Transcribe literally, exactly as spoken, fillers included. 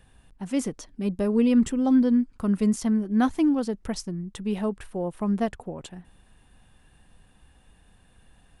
A visit made by William to London convinced him that nothing was at present to be hoped for from that quarter.